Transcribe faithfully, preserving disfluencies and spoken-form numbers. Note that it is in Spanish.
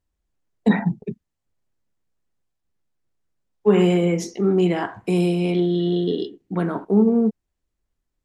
Pues mira, el, bueno, un